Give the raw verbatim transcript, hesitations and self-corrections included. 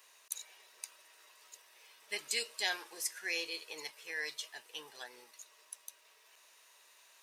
The dukedom was created in the Peerage of England.